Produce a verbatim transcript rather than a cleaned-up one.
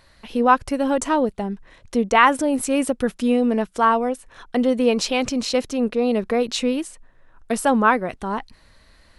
He walked to the hotel with them, through dazzling seas of perfume and of flowers, under the enchanting shifting green of great trees, or so Margaret thought.